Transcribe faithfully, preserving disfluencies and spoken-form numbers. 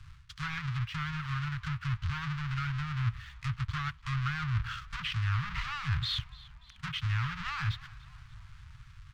spread within China or another country plausible deniability if the plot unraveled, which now it has. Which now it has.